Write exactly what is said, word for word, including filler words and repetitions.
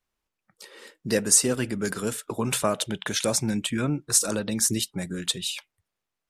Der bisherige Begriff "Rundfahrt mit geschlossenen Türen" ist allerdings nicht mehr gültig.